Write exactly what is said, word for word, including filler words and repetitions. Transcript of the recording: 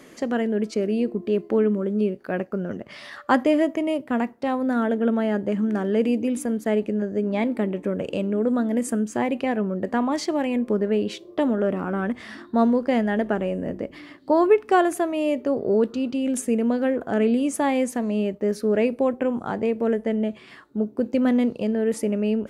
പറയുന്ന ഒരു ചെറിയ കുട്ടി എപ്പോഴും ഒളിഞ്ഞു കിടക്കുന്നുണ്ട്. അദ്ദേഹത്തിന് കണക്റ്റ് ആവുന്ന ആളുകളുമായി അദ്ദേഹം നല്ല രീതിയിൽ സംസാരിക്കുന്നത് ഞാൻ കണ്ടിട്ടുണ്ട്. എന്നോടും അങ്ങനെ സംസാരിക്കാറുമുണ്ട്. തമാശ പറയാൻ പൊതുവെ ഇഷ്ടമുള്ള ഒരാളാണ് മമ്മൂക്ക എന്നാണ് പറയുന്നത്. കോവിഡ് കാല സമയത്ത് ഒ ടി ടിയിൽ സിനിമകൾ റിലീസായ സമയത്ത് സുറൈ പോട്ടറും അതേപോലെ തന്നെ മുക്കുത്തിമന്നൻ എന്നൊരു സിനിമയും